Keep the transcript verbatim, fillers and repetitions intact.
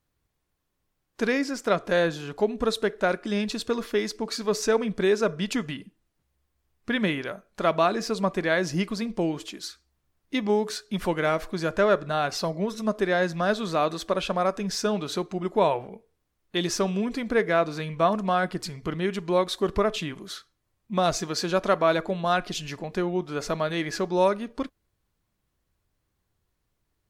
Três estratégias de como prospectar clientes pelo Facebook se você é uma empresa B dois B. Primeira, trabalhe seus materiais ricos em posts. E-books, infográficos e até webinars são alguns dos materiais mais usados para chamar a atenção do seu público-alvo. Eles são muito empregados em inbound marketing por meio de blogs corporativos. Mas se você já trabalha com marketing de conteúdo dessa maneira em seu blog, por